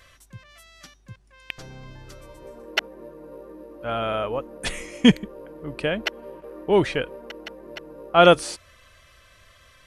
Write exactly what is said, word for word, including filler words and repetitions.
Uh, what? Okay. Oh shit. Ah, that's...